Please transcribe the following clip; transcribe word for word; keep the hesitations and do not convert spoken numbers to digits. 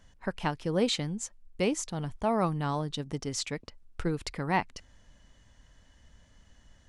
Her calculations, based on a thorough knowledge of the district, proved correct.